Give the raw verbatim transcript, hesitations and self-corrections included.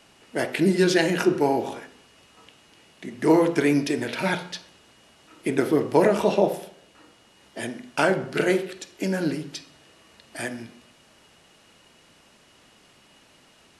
waar knieën zijn gebogen, die doordringt in het hart, in de verborgen hof en uitbreekt in een lied. En